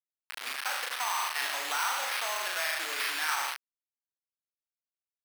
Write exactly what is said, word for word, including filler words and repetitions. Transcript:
Cut the top and allow the solid evacuation out.